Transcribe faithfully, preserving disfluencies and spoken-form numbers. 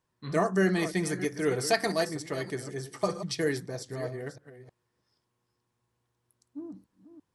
Mm-hmm. There aren't very many things that get through it. A second lightning strike is, is probably Jerry's best draw here.